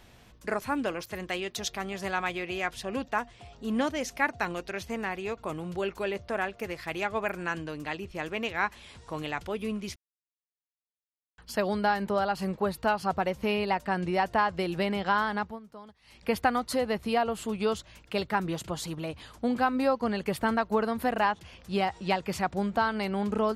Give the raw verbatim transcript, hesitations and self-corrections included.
rozando los treinta y ocho escaños de la mayoría absoluta, y no descartan otro escenario con un vuelco electoral que dejaría gobernando en Galicia al B N G con el apoyo indispensable. Segunda en todas las encuestas aparece la candidata del B N G, Ana Pontón, que esta noche decía a los suyos que el cambio es posible. Un cambio con el que están de acuerdo en Ferraz y, a, y al que se apuntan en un rol